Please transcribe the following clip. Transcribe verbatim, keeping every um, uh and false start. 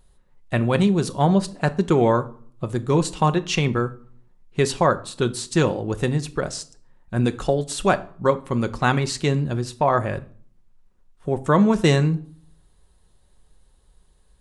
And when he was almost at the door of the ghost-haunted chamber, his heart stood still within his breast, and the cold sweat broke from the clammy skin of his forehead. For from within